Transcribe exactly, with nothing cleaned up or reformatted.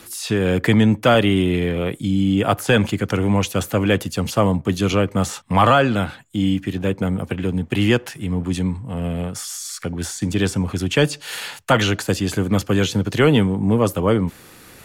комментарии и оценки, которые вы можете оставлять и тем самым поддержать нас морально и передать нам определенный привет, и мы будем э, с, как бы с интересом их изучать. Также, кстати, если вы нас поддержите на Патреоне, мы вас добавим